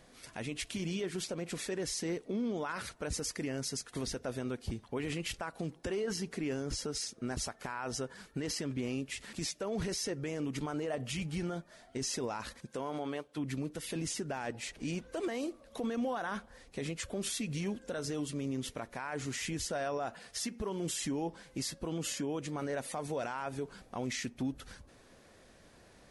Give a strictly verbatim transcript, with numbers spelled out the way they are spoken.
A gente queria justamente oferecer um lar para essas crianças que você está vendo aqui. Hoje a gente está com treze crianças nessa casa, nesse ambiente, que estão recebendo de maneira digna esse lar. Então é um momento de muita felicidade. E também comemorar que a gente conseguiu trazer os meninos para cá. A Justiça, ela se pronunciou e se pronunciou de maneira favorável ao Instituto.